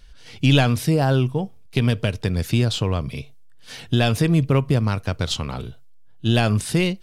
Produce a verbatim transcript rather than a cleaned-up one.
y lancé algo que me pertenecía solo a mí. Lancé mi propia marca personal. Lancé